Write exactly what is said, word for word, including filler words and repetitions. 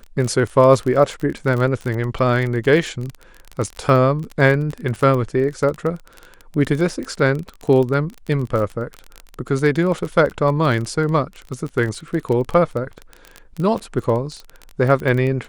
insofar as we attribute to them anything implying negation, as term, end, infirmity, et cetera, we to this extent call them imperfect, because they do not affect our mind so much as the things which we call perfect, not because they have any